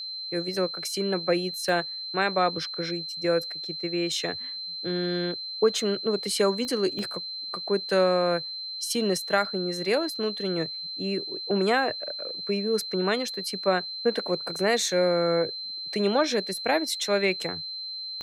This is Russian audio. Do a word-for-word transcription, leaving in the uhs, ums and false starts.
Я увидела, как сильно боится моя бабушка жить и делать какие-то вещи. М, очень, ну, вот, то есть я увидела их как какой-то сильный страх и незрелость внутреннюю, и у у меня, э, появилось понимание, что типа, ну, так вот, как знаешь, э, ты не можешь это исправить в человеке.